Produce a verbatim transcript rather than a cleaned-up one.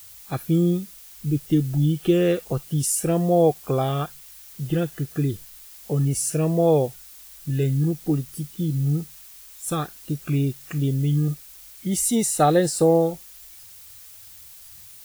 afin betebuyi ke oti sramo kla grand kekle oni sramo le nu politiki nu sa kekle kle menu ici salen so